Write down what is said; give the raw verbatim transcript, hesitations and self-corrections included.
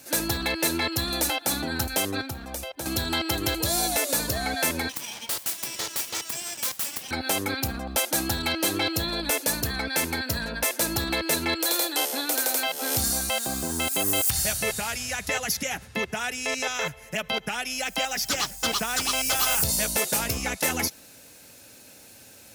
É putaria que elas quer, putaria. É putaria que elas quer, putaria. É putaria que elas